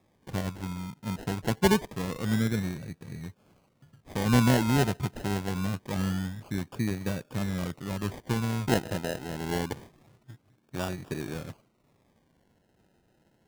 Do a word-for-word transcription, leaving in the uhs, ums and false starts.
tabs and, and stuff. That's what it's for. I mean, they're going to be like a... So, I mean, that year, the picture of them up on your key is that kind of like rubber spinner. Yeah, that, that, yeah, the red. Yeah, yeah.